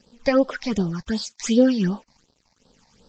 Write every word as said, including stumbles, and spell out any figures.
言っておくけど私強いよ。